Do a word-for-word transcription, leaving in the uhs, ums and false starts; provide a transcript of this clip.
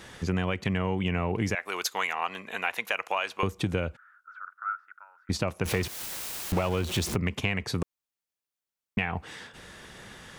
and they like to know, you know, exactly what's going on. And, and I think that applies both to the, the sort of privacy policy stuff that Facebook, as well as just the mechanics of the now.